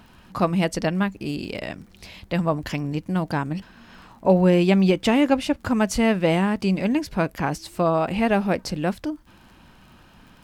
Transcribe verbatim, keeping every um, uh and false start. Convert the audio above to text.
kom her til Danmark, i, øh, da hun var omkring nitten år gammel. Og øh, jamen, ja, Joy og Gupshup kommer til at være din yndlingspodcast, for her er der højt til loftet.